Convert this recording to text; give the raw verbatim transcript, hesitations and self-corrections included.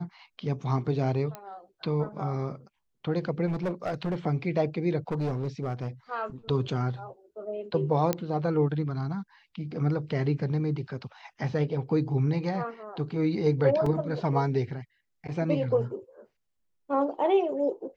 कि आप वहां पे जा रहे हो, हाँ तो हाँ अ, थोड़े कपड़े मतलब अ, थोड़े फंकी टाइप के भी रखोगे, ऑब्वियस सी बात है, हाँ दो चार। हाँ, वो तो है तो ही। बहुत ज्यादा लोड नहीं बनाना कि मतलब कैरी करने में दिक्कत हो। ऐसा है कि अब कोई घूमने गया है हाँ हाँ, तो कोई एक तो बैठा वो हुआ है पूरा सब सामान देख रहा है, ऐसा नहीं बिल्कुल करना। बिल्कुल। हाँ, अरे वो